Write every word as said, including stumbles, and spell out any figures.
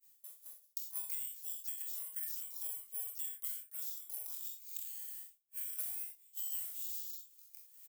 Oké, okay, Bontik is ook weer zo'n groot woord, die heb ik bij de Plus gekocht. Hé, yes!